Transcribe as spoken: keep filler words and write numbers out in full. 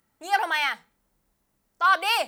เงียบทำไมอ่ะตอบดิ